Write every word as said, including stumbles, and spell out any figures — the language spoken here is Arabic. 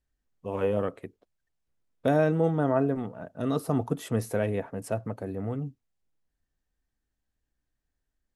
صغيرة كده. فالمهم يا معلم، انا اصلا ما كنتش مستريح من ساعة ما كلموني.